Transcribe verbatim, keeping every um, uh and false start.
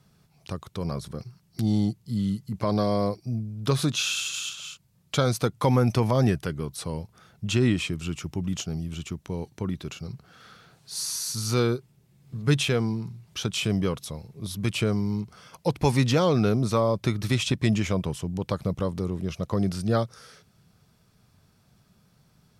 tak to nazwę. I, i, i pana dosyć częste komentowanie tego, co dzieje się w życiu publicznym i w życiu po, politycznym, z byciem przedsiębiorcą, z byciem odpowiedzialnym za tych dwieście pięćdziesiąt osób, bo tak naprawdę również na koniec dnia